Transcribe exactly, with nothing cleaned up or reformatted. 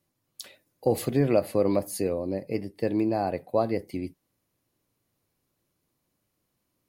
Offrire la formazione e determinare quali attività